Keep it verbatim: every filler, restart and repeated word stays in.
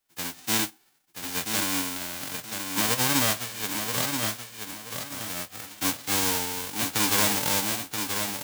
تمثيل إذا كان ما بقول ما ما بقول ما ممكن دراما اه ممكن دراما